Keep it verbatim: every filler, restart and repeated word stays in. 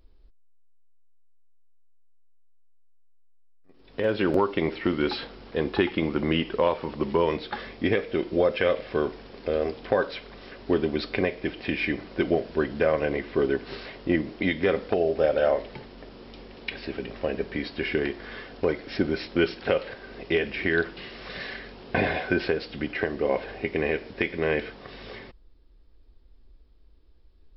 As you're working through this and taking the meat off of the bones, you have to watch out for um, parts where there was connective tissue that won't break down any further. You you got to pull that out. Let's see if I can find a piece to show you. Like, see this this tough edge here. This has to be trimmed off. You're gonna have to take a knife,